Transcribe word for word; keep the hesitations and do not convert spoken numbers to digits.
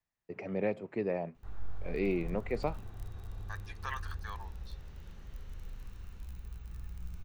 كاميرات وكده يعني. آه، ايه نوكيا صح؟ هديك ثلاث اختيارات.